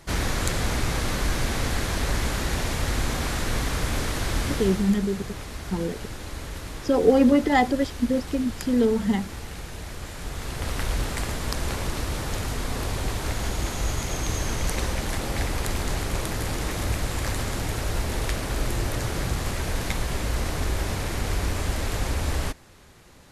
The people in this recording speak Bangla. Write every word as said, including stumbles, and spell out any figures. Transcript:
এই ধরনের বইগুলো ভালো লাগে। তো ওই বইটা এত বেশি ইন্টারেস্টিং ছিল। হ্যাঁ,